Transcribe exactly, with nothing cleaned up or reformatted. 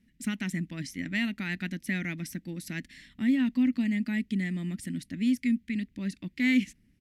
satasen pois siitä velkaa ja katsot seuraavassa kuussa, että ajaa korkoinen kaikkineen, mä oon maksanut sitä viisikymppiä nyt pois, okei.